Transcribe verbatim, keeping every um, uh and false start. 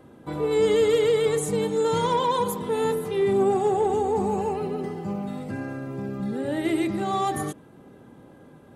Peace in love's perfume. May God's